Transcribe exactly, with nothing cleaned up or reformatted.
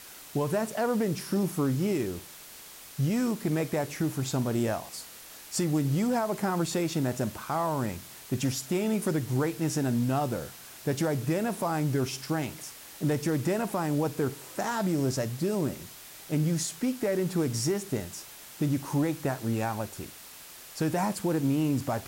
Well, if that's ever been true for you, you can make that true for somebody else. See, when you have a conversation that's empowering, that you're standing for the greatness in another, that you're identifying their strengths, and that you're identifying what they're fabulous at doing, and you speak that into existence, then you create that reality. So that's what it means by